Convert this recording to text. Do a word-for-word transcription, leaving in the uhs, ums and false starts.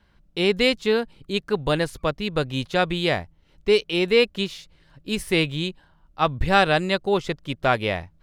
एह्‌दे च इक बनस्पति बगीचा बी ऐ ते एह्‌दे किश हिस्से गी अभयारण्य घोशत कीता गेआ ऐ।